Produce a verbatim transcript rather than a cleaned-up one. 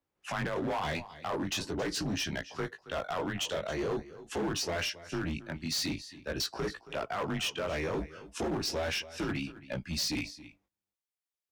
Find out why Outreach is the right solution at click.outreach.io forward slash 30 MPC. That is click.outreach.io forward slash 30 MPC.